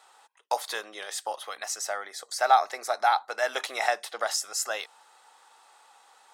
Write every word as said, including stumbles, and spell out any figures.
Often, you know, spots won't necessarily sort of sell out and things like that, but they're looking ahead to the rest of the slate.